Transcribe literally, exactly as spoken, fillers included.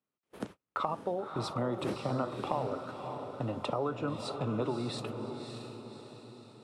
Koppel is married to Kenneth Pollack, an intelligence and Middle Eastern.